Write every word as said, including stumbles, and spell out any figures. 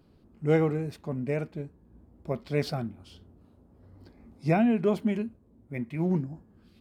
luego de esconderte por tres años. Ya en el dos mil veintiuno,